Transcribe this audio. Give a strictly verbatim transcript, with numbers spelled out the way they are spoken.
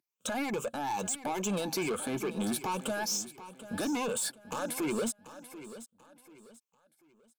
Tired of ads barging into your favorite news podcasts? Good news. Ad-free list.